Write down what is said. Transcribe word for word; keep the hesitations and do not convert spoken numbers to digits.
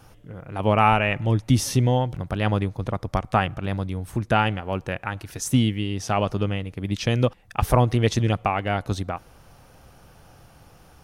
eh, lavorare moltissimo, non parliamo di un contratto part-time, parliamo di un full-time, a volte anche festivi, sabato, domenica, vi dicendo, a fronte invece di una paga così bassa.